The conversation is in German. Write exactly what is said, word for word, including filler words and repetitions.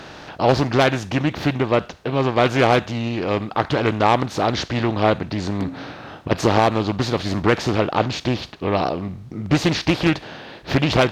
auch so ein kleines Gimmick finde, was immer so, weil sie halt die ähm, aktuelle Namensanspielung halt mit diesem, was sie haben, so ein bisschen auf diesen Brexit halt ansticht oder ein bisschen stichelt, finde ich halt